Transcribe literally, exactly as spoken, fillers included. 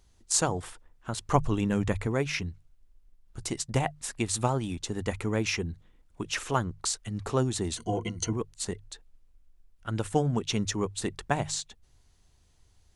itself has properly no decoration, but its depth gives value to the decoration which flanks, encloses, or interrupts it, and the form which interrupts it best